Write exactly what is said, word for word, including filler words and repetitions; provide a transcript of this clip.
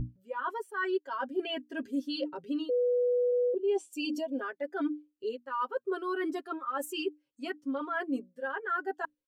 व्यावसायिकाभिनेतृभिः अभिनी Julius सीजर् नाटकम् एतावत् मनोरञ्जकम् आसीत् यत् मम निद्रा नागता।